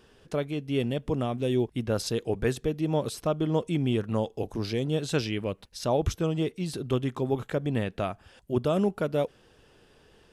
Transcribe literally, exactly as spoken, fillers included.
tragedije ne ponavljaju i da se obezbedimo stabilno i mirno okruženje za život, saopšteno je iz Dodikovog kabineta. U danu kada